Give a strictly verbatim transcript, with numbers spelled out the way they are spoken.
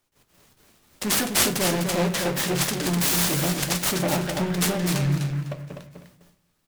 Die Subsidiarität verpflichtet uns, die Rechte zu beachten und zu leben.